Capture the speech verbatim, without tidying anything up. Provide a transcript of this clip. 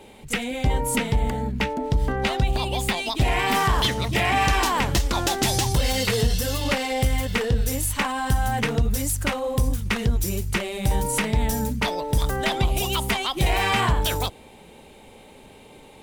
Dancing. Let me hear you say yeah, yeah. Whether the weather is hot or it's cold, we'll be dancing. Let me hear you say yeah.